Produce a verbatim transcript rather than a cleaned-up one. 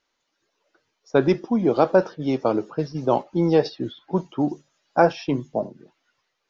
Sa dépouille rapatriée par le président Ignatius Kutu à Chimpong.